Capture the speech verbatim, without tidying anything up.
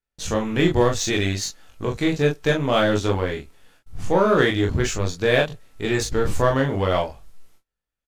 from neighbor cities located ten miles away. For a radio which was dead, it is performing well.